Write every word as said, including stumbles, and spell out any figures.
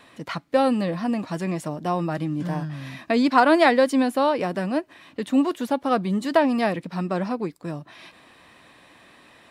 답변을 하는 과정에서 나온 말입니다. 음. 이 발언이 알려지면서 야당은 종북 주사파가 민주당이냐 이렇게 반발을 하고 있고요.